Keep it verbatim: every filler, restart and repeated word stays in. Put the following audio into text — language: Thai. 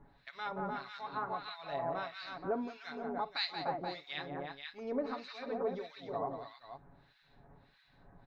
มากมึงข้ออ้างมาตอแหลมากแล้วมึงมาแปะอีกกับกูอย่างเงี้ยมึงยังไม่ทำตัวให้เป็นประโยชน์อีกเหรอ